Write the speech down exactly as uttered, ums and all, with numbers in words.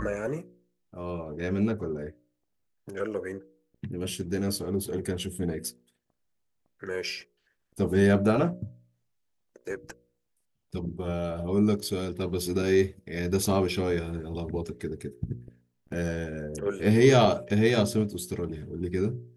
ما يعني. اه، جاي منك ولا ايه؟ يلا بينا. نمشي الدنيا سؤال وسؤال كده نشوف مين هيكسب. ماشي. طب ايه، ابدا انا. ابدأ. طب آه، هقول لك سؤال. طب بس ده ايه يعني، ده صعب شويه هلخبطك كده كده. آه، قول ايه لي. هي ايه هي عاصمة استراليا؟ قول لي كده.